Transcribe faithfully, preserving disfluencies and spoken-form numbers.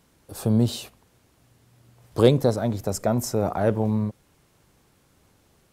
Für mich bringt das eigentlich das ganze Album